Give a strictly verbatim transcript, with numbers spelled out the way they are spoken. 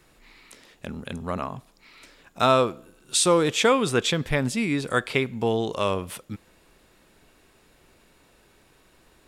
and, and run off. Uh, so it shows that chimpanzees are capable of